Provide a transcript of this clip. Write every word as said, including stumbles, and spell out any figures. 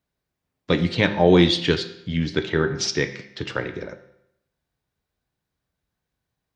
But you can't always just use the carrot and stick to try to get it.